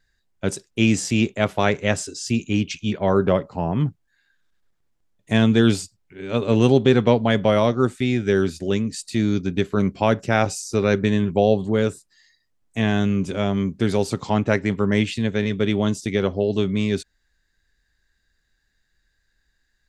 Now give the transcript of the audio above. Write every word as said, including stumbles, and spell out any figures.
That's A C F I S C H E R dot com. And there's a, a little bit about my biography. There's links to the different podcasts that I've been involved with. And um, there's also contact information if anybody wants to get a hold of me.